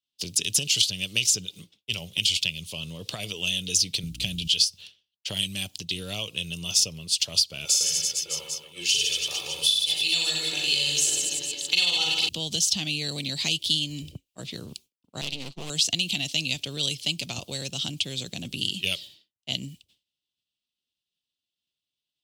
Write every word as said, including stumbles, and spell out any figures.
It's, it's interesting. It makes it, you know, interesting and fun. Where private land is, you can kind of just try and map the deer out, and unless someone's trespassing, you usually have problems. Yeah, you know where everybody is. I know a lot of people this time of year when you're hiking or if you're riding a horse, any kind of thing, you have to really think about where the hunters are going to be. Yep. And